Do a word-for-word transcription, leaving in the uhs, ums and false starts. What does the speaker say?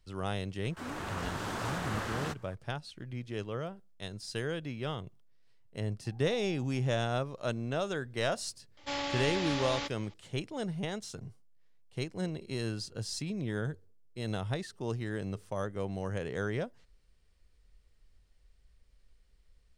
is Ryan Janke, and I'm joined by Pastor D J Lura and Sarah DeYoung. And today we have another guest. Today we welcome Caitlin Hanson. Caitlin is a senior in a high school here in the Fargo-Moorhead area.